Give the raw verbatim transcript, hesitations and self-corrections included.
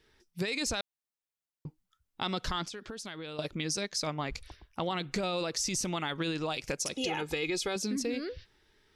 Vegas, I, I'm a concert person. I really like music. So I'm like, I want to go like see someone I really like that's like yeah. doing a Vegas residency. Mm-hmm.